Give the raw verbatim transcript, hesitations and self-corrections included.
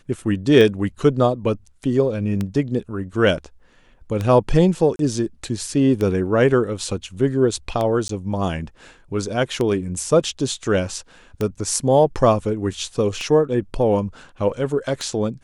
If we did, we could not but feel an indignant regret. But how painful is it to see that a writer of such vigorous powers of mind was actually in such distress that the small profit which so short a poem, however excellent,